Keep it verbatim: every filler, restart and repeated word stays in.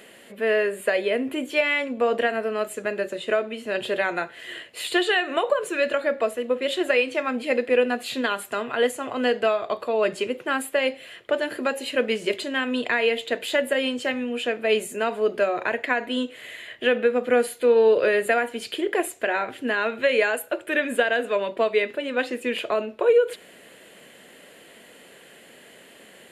w zajęty dzień, bo od rana do nocy będę coś robić, znaczy rana. Szczerze, mogłam sobie trochę postać, bo pierwsze zajęcia mam dzisiaj dopiero na trzynastą, ale są one do około dziewiętnastej, potem chyba coś robię z dziewczynami, a jeszcze przed zajęciami muszę wejść znowu do Arkadii, żeby po prostu załatwić kilka spraw na wyjazd, o którym zaraz wam opowiem, ponieważ jest już on pojutrze.